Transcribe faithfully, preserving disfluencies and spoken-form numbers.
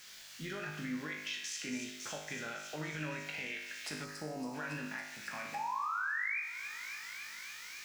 You don't have to be rich, skinny, popular, or even on a cape to perform a random act of kindness.